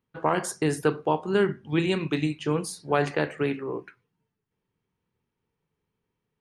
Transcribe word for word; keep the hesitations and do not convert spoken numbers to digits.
Parks is the popular William "Billy" Jones Wildcat Railroad.